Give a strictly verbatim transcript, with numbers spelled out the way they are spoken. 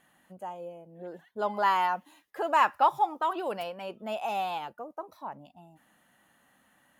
ใจเย็น ล โรงแรม คือแบบก็คงต้องอยู่ใน ใน ในแอร์อะ ก็ต้องขอในแอร์